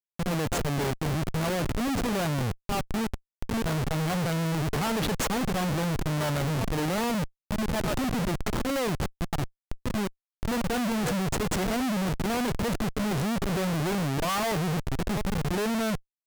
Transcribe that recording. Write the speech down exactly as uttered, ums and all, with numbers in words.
letztendlich genauer kennenzulernen. Dann haben dann musikalische Zeitwandlungen voneinander lernen. Und da bestimmte Details. Und dann ging es in die C C M, die moderne technische Musik, und dann sehen, wow, diese Probleme